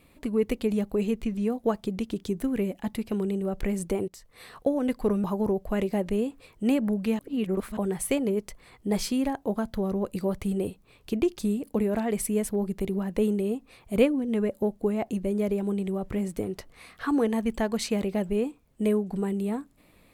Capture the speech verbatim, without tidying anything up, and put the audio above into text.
ti gwĩtĩkĩria kwĩhĩtithio gwa Kindiki Kithure atuĩke mũnini wa president. Ũũ nĩ kũrũmagũrwo kwa Rigathi nĩ mbunge ona Senate na cira ũgatwarwo igoti-inĩ. Kindiki ũrĩa ũrarĩ C S wa ũgitĩri wa thĩinĩ rĩu nĩwe ũkuoya ithenya rĩa mũnini wa president. Hamwe na thitango cia Rigathi nĩ ungumania,